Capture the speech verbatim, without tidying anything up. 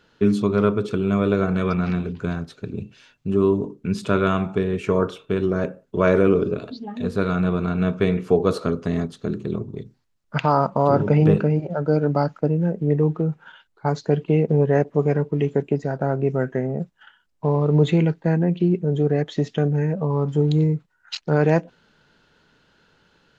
Reels वगैरह पे चलने वाले गाने बनाने लग गए हैं आजकल ये, जो इंस्टाग्राम पे शॉर्ट्स पे वायरल हो जाए ऐसा गाने बनाने पे फोकस करते हैं आजकल के लोग भी। हाँ, और तो कहीं ना पे कहीं अगर बात करें ना, ये लोग खास करके रैप वगैरह को लेकर के ज्यादा आगे बढ़ रहे हैं। और मुझे लगता है ना कि जो रैप सिस्टम है और जो ये रैप